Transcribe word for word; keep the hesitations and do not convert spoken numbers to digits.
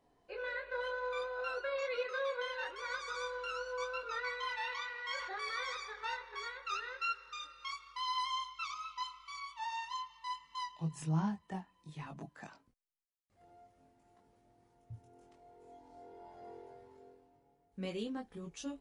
Od zlata jabuka. Meri ima ključo